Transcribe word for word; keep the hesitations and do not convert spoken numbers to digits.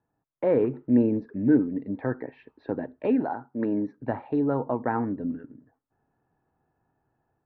A means moon in Turkish, so that Ayla means the halo around the moon.